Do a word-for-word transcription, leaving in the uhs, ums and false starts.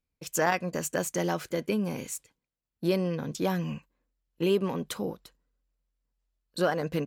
nicht sagen, dass das der Lauf der Dinge ist. Yin und Yang, Leben und Tod. So einem Pin